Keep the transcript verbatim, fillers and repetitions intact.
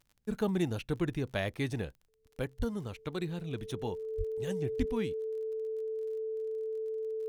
Courier company നഷ്ടപ്പെടുത്തിയ പാക്കേജിന് പെട്ടെന്ന് നഷ്ടപരിഹാരം ലഭിച്ചപ്പോ ഞാൻ ഞെട്ടിപ്പോയി.